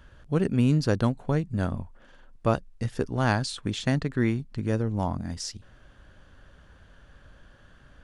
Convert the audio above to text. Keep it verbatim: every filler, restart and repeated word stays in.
What it means I don't quite know, but if it lasts we shan't agree together long, I see.